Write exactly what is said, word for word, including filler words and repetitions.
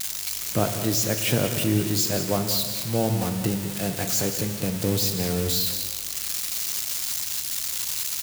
But its actual appeal is at once more mundane and exciting than those scenarios.